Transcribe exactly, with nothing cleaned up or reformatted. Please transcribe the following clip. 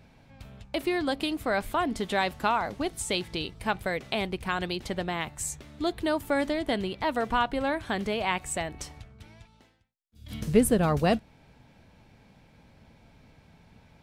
If you're looking for a fun-to-drive car with safety, comfort, and economy to the max, look no further than the ever-popular Hyundai Accent. Visit our website